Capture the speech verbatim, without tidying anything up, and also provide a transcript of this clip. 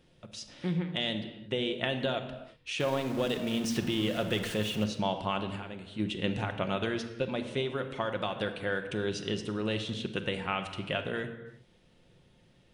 Mm-hmm. And they end up showing what it means to be a big fish in a small pond and having a huge impact on others. But my favorite part about their characters is the relationship that they have together.